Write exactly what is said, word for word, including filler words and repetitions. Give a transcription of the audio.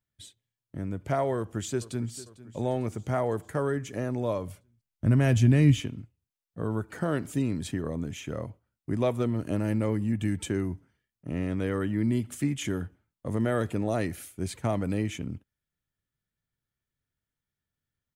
and the power of persistence, along with the power of courage and love and imagination, are recurrent themes here on this show. We love them, and I know you do too, and they are a unique feature of American life, this combination.